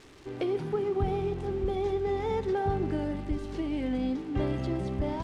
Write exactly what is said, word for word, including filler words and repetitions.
If we wait a minute longer, this feeling may just pass.